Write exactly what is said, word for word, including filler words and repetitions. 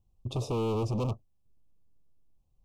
escuchase ese tema.